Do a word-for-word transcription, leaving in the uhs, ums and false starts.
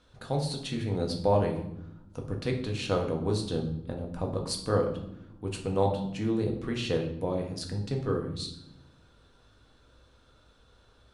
Constituting this body, the Protector showed a wisdom and a public spirit which were not duly appreciated by his contemporaries.